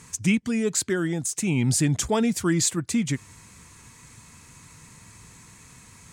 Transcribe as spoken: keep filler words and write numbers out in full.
Deeply experienced teams in twenty-three strategic